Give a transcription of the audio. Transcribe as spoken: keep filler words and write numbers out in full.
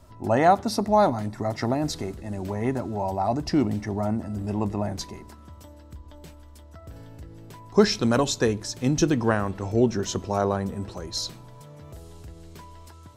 Lay out the supply line throughout your landscape in a way that will allow the tubing to run in the middle of the landscape. Push the metal stakes into the ground to hold your supply line in place.